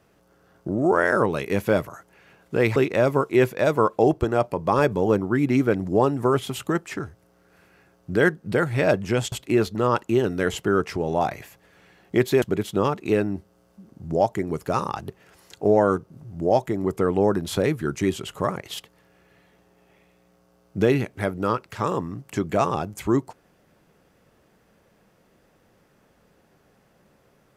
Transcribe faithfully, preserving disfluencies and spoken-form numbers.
Rarely, if ever, they ever, if ever, open up a Bible and read even one verse of Scripture. Their, their head just is not in their spiritual life. It's in, but it's not in walking with God or walking with their Lord and Savior, Jesus Christ. They have not come to God through